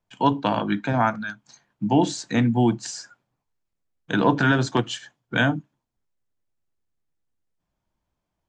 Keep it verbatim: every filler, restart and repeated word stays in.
مش قطة، بيتكلم عن بوس ان بوتس، القط اللي لابس كوتش، فاهم؟